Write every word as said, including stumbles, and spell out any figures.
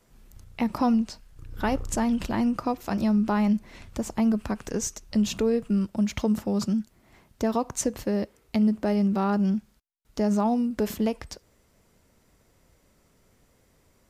Er kommt, reibt seinen kleinen Kopf an ihrem Bein, das eingepackt ist in Stulpen und Strumpfhosen. Der Rockzipfel endet bei den Waden, der Saum befleckt